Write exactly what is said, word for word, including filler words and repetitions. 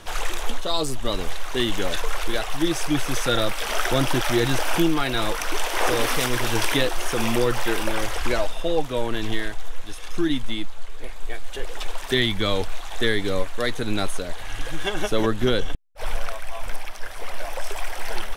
Charles's brother. There you go. We got three sluices set up. One, two, three. I just cleaned mine out, so I can't wait to just get some more dirt in there. We got a hole going in here, just pretty deep. Yeah, yeah, check, check. There you go. There you go. Right to the nutsack. So we're good.